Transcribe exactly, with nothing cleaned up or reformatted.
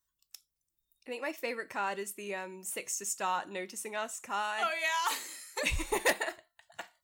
I think my favorite card is the um six to start noticing us card. Oh, yeah.